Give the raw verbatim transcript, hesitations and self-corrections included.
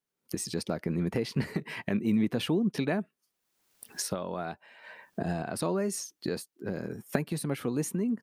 this is just like an invitation, an invitation til det. So uh, uh, as always, just uh, thank you so much for listening